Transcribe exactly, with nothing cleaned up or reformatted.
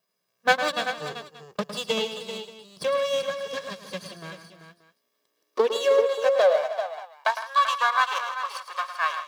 まもなく沖で上映ロケが発車します。ご利用の方はバス乗り場までお越しください。